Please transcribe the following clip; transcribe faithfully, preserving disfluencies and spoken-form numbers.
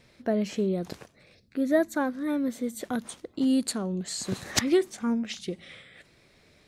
Böyle şey yazdım. Güzel çaldın, hemen ses aç, iyi çalmışsın. Herkes çalmış ki.